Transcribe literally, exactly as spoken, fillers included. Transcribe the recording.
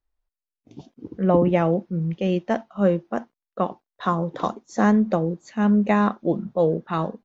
老友唔記得去北角炮台山道參加緩步跑